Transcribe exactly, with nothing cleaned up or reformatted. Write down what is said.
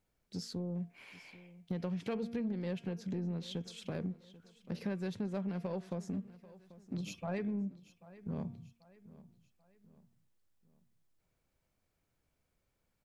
Das ist so. Ja, doch, ich glaube, es bringt mir mehr, schnell zu lesen, als schnell zu schreiben. Weil ich kann halt sehr schnell Sachen einfach auffassen. Und so schreiben, ja.